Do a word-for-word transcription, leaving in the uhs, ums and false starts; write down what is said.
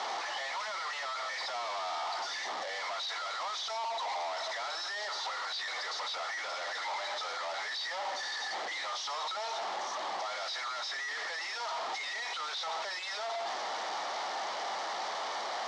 En una reunión estaba eh, Marcelo Alonso como alcalde, fue presidente de Fuerza Vivas de aquel momento de Nueva Grecia, y nosotros para hacer una serie de pedidos, y dentro de esos pedidos